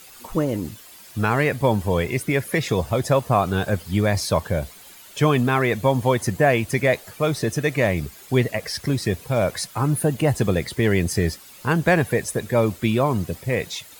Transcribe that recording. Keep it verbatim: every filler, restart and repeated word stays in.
Quinn. Marriott Bonvoy is the official hotel partner of U S Soccer. Join Marriott Bonvoy today to get closer to the game with exclusive perks, unforgettable experiences, and benefits that go beyond the pitch.